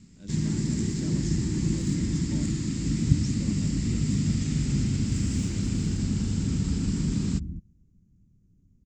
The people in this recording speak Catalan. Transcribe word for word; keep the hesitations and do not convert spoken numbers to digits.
Es va analitzar l'assumpte del transport i l'ús de l'energia convencional.